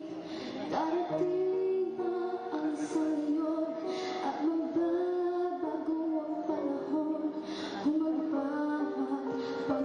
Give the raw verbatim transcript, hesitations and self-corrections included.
Darating na ang isang yun at magbabago ang panahon kung magbabago